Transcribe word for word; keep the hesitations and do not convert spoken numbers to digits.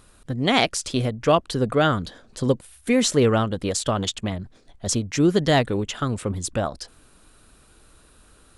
The next he had dropped to the ground to look fiercely around at the astonished man as he drew the dagger which hung from his belt.